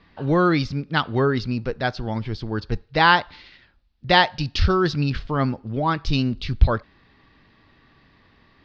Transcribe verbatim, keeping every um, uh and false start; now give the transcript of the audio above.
worries, not worries me, but that's the wrong choice of words, but that that deters me from wanting to part.